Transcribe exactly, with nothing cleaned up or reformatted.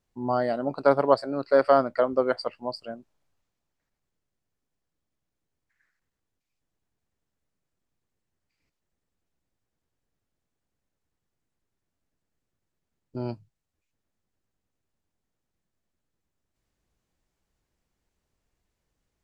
ما يعني ممكن تلات أربع سنين وتلاقي فعلا الكلام ده بيحصل في مصر يعني. مم.